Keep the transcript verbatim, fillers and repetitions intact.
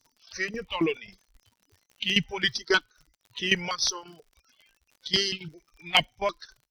fii ñu toll nii kii politique ak kii maçon kii napp ak